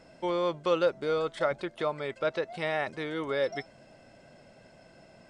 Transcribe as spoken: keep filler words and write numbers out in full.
Oh, bullet bill tried to kill me, but it can't do it.